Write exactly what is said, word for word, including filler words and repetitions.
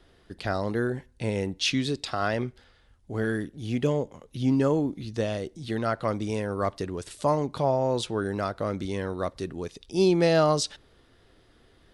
your calendar and choose a time where you don't, you know that you're not going to be interrupted with phone calls, where you're not going to be interrupted with emails.